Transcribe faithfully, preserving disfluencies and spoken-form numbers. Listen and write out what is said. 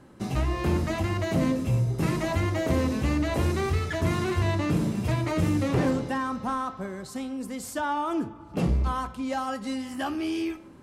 Hilltown Pauper sings this song. Archaeologists dummy